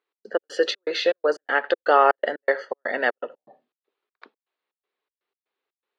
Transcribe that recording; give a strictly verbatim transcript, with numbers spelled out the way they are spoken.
The situation was an act of God and therefore inevitable.